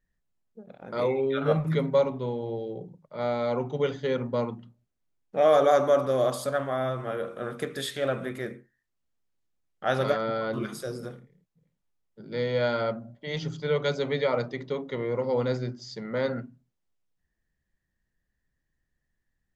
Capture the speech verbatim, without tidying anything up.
يعني او جربت. ممكن برضو آه ركوب الخيل برضو. اه الواحد برضه الصراحة ما ما ركبتش خيل قبل كده، عايز اجرب آه الاحساس ده. اللي هي في شفت له كذا فيديو على التيك توك بيروحوا نزلة السمان.